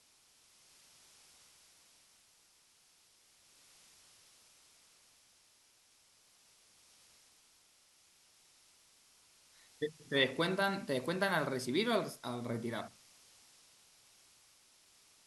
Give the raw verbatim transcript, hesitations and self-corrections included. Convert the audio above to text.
¿Te te descuentan, te descuentan al recibir o al, al retirar?